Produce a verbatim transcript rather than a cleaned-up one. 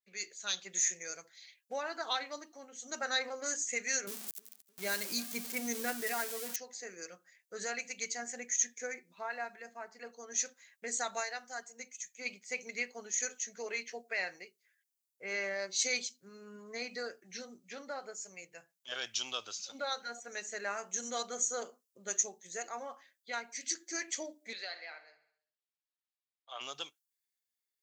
gibi sanki düşünüyorum. Bu arada Ayvalık konusunda ben Ayvalık'ı seviyorum. Yani ilk gittiğim günden beri Ayvalık'ı çok seviyorum. Özellikle geçen sene Küçükköy, hala bile Fatih'le konuşup mesela bayram tatilinde Küçükköy'e gitsek mi diye konuşuyoruz. Çünkü orayı çok beğendik. Ee, şey neydi? Cun, Cunda Adası mıydı? Evet, Cunda Adası. Cunda Adası mesela. Cunda Adası da çok güzel ama ya Küçükköy çok güzel yani. Anladım.